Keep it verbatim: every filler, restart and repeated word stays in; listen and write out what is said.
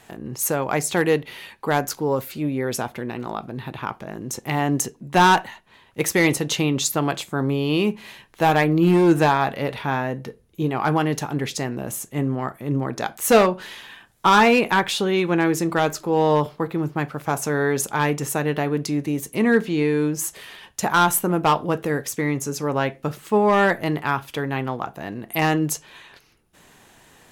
And so I started grad school a few years after nine eleven had happened. And that experience had changed so much for me that I knew that it had, you know, I wanted to understand this in more in more depth. So I actually, when I was in grad school working with my professors, I decided I would do these interviews to ask them about what their experiences were like before and after nine eleven. And